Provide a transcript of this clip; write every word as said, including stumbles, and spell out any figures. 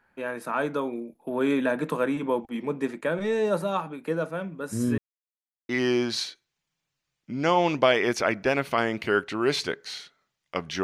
يعني صعايده و- ولهجته غريبه وبيمد في الكلام، ايه يا صاحبي كده فاهم بس. is known by its identifying characteristics of